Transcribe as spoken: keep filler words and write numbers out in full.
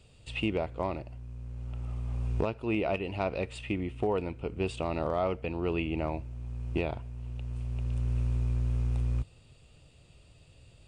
X P back on it. Luckily I didn't have X P before and then put Vista on it, or I would have been really, you know, yeah.